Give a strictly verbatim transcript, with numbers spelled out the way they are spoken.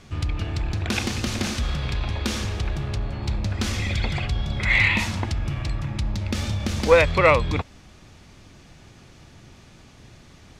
Well, I put out a good